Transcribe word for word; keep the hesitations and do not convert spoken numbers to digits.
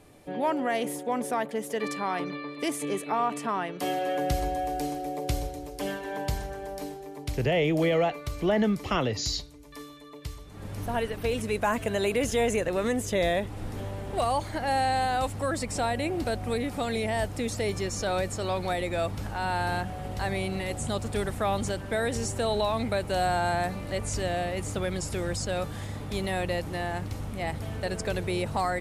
One race, one cyclist at a time. This is our time. Today we're at Blenheim Palace. So how does it feel to be back in the leaders' jersey at the women's chair? Well, uh, of course exciting, but we've only had two stages, so it's a long way to go. Uh, I mean, it's not the Tour de France. At Paris is still long, but uh, it's uh, it's the women's tour, so you know that uh, yeah that it's going to be hard.